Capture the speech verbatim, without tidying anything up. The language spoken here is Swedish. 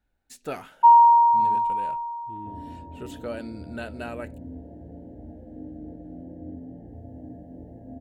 Sista, ni vet vad det är. Mm. Så ska en nä- nära